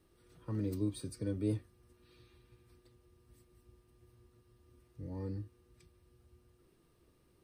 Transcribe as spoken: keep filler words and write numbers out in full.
how many loops it's gonna be. One,